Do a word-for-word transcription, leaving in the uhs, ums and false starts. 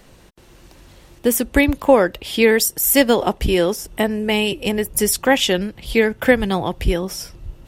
The Supreme Court hears civil appeals and may in its discretion hear criminal appeals.